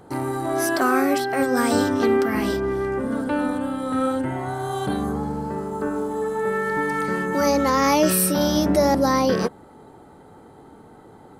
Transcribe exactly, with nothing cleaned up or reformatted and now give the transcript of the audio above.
Stars are light and bright. When I see the light